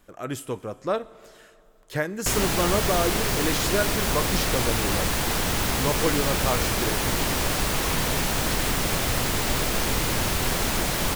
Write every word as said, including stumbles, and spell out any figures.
Yani aristokratlar kendi sınıflarına dair eleştirel bir bakış kazanıyorlar. Napolyon'a karşı direkt.